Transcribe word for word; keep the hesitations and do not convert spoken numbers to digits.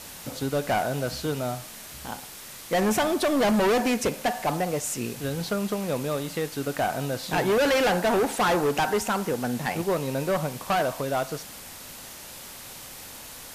值得感恩的事呢？啊，人生中有冇一啲值得感恩嘅事？人生中有沒有一些值得感恩的事？啊，如果你能夠好快回答呢三條問題，如果你能夠很快地回答這。